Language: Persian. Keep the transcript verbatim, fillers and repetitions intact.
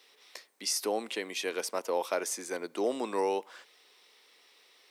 بیستم که میشه قسمت آخر سیزن دومون رو